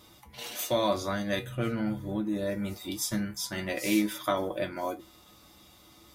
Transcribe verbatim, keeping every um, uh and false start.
Vor seiner Krönung wurde er mit Wissen seiner Ehefrau ermordet.